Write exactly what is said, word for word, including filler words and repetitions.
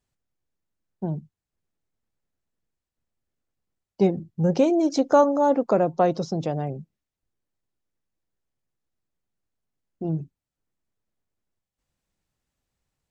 うん。で、無限に時間があるからバイトすんじゃないの？うん。